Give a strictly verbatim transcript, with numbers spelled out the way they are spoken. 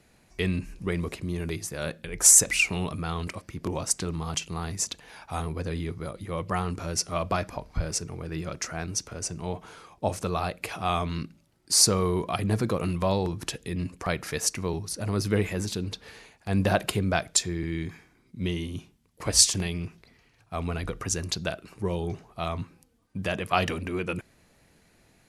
in rainbow communities, there are an exceptional amount of people who are still marginalized, uh, whether you're, you're a brown person or a B I P O C person, or whether you're a trans person or of the like. Um, so I never got involved in Pride festivals, and I was very hesitant. And that came back to me questioning um, when I got presented that role, um, that if I don't do it, then